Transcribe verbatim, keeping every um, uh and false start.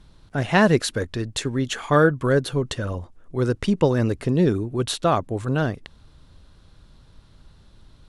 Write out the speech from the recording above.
I had expected to reach Hard Bread's hotel, where the people in the canoe would stop overnight.